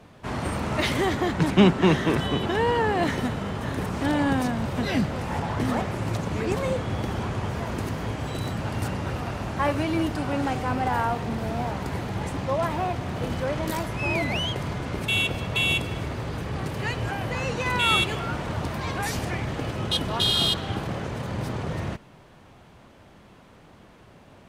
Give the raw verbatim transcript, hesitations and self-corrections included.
Really? I really need to bring my camera out more. Go ahead, enjoy the nice weather. Good to see you! You...